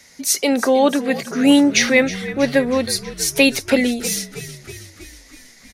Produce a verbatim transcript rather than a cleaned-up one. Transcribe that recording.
It's in gold with green trim with the words State Police.